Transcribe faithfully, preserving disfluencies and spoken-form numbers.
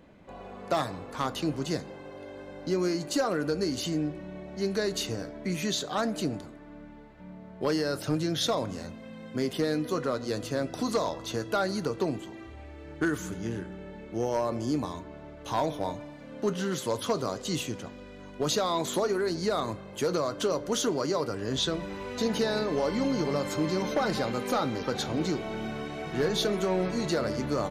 但他听不见，因为匠人的内心应该且必须是安静的。我也曾经少年，每天做着眼前枯燥且单一的动作，日复一日，我迷茫、彷徨、不知所措地继续着。我像所有人一样，觉得这不是我要的人生。今天我拥有了曾经幻想的赞美和成就，人生中遇见了一个